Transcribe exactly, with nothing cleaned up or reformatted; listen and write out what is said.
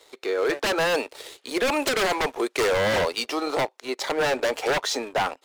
볼게요. 일단은 이름들을 한번 볼게요. 이준석이 참여한다는 개혁신당,